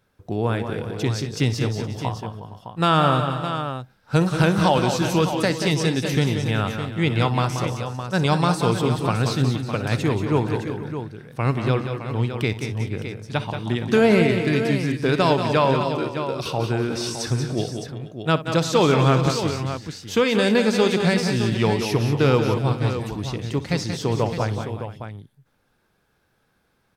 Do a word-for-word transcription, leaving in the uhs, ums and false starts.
国外的健身健身文化。那那很很好的是说，在健身的圈里面啊，因为你要 muscle， 那你要 muscle 的时候，反而是你本来就有肉的人，反而比较容易 get 那个比较好练。对对，就是得到比较好的成果。那比较瘦的人还不行，所以呢，那个时候就开始有熊的文化开始出现，就开始受到欢迎。